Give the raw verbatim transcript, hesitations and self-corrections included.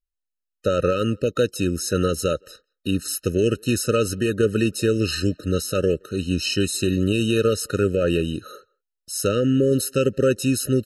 Таран покатился назад, и в створки с разбега влетел жук-носорог, еще сильнее раскрывая их. Сам монстр протиснут